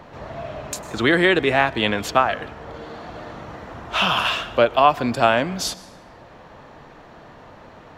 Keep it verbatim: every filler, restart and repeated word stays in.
Because we are here to be happy and inspired. But oftentimes,